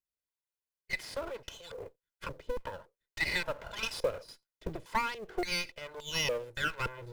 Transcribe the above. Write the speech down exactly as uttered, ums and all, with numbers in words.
It's so important for people to have a process to define, create, and live their lives